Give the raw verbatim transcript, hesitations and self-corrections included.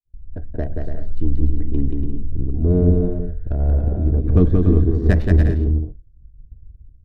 affects G D P. And the more, uh, you know, closer to a recession